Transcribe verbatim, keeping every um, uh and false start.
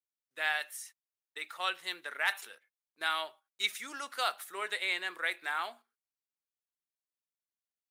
that they called him the Rattler. Now, if you look up Florida A and M right now,